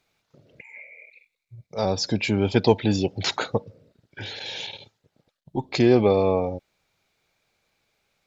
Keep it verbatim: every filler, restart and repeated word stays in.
Ah, ce que tu veux, fais-toi plaisir, en tout cas. Ok, bah,